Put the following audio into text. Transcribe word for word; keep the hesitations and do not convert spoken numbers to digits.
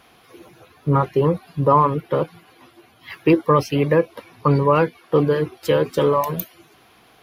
Nothing daunted, Happy proceeded onward to the church alone.